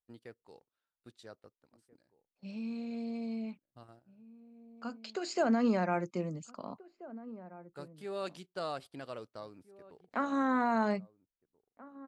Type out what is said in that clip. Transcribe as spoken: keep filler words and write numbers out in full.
に結構ぶち当たってますね。へえ。はい。楽器としては何やられてるんですか？楽器はギター弾きながら歌うんですけど。ああ。